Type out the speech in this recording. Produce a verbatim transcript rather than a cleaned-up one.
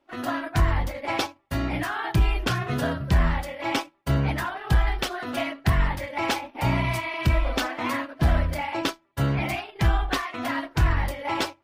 We wanna ride today, and all these moments look fly today, and all we wanna do is get by today. Hey, we wanna have a good day, and ain't nobody gotta cry today.